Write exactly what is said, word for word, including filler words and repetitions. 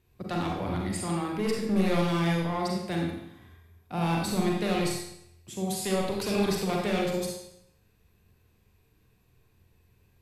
tänä vuonna, niin se on noin viisikymmentä miljoonaa euroa. Sitten ää, Suomen teollisuussijoituksen uudistuva teollisuus